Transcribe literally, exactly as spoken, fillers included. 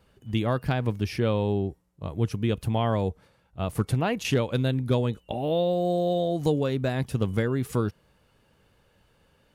the archive of the show, uh, which will be up tomorrow uh, for tonight's show, and then going all the way back to the very first